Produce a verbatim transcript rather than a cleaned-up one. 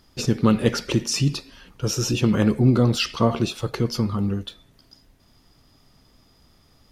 bezeichnet man explizit, dass es sich um eine umgangssprachliche Verkürzung handelt.